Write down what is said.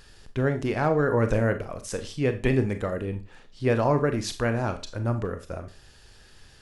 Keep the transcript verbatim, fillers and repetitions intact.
During the hour or thereabouts that he had been in the garden, he had already spread out a number of them.